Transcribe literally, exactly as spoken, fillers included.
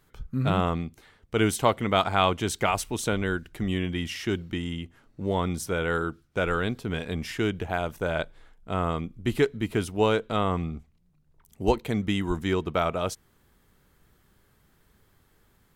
Mm-hmm. Um, but it was talking about how just gospel-centered communities should be ones that are that are intimate and should have that um, because because what um, what can be revealed about us